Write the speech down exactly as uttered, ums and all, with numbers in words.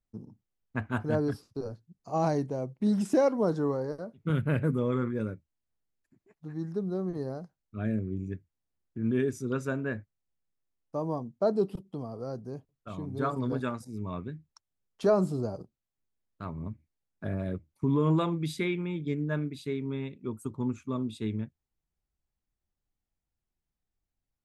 Klavyesi var. Ayda. Bilgisayar mı acaba ya? Doğru birader. Bildim değil mi ya? Aynen bildi. Şimdi sıra sende. Tamam. Ben de tuttum abi hadi. Tamam. Şimdi Canlı mı sıra. cansız mı abi? Cansız abi. Tamam. Ee, kullanılan bir şey mi? Yenilen bir şey mi? Yoksa konuşulan bir şey mi?